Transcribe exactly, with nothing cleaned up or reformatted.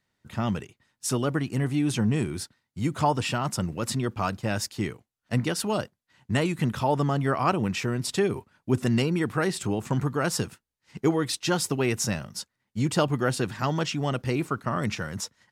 Comedy, celebrity interviews, or news, you call the shots on what's in your podcast queue. And guess what? Now you can call them on your auto insurance too, with the Name Your Price tool from Progressive. It works just the way it sounds. You tell Progressive how much you want to pay for car insurance,